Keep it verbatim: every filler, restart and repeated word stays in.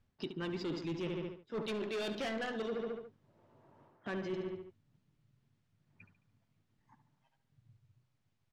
कितना भी सोच लीजिए, छोटी मोटी और क्या है ना लो। हाँ जी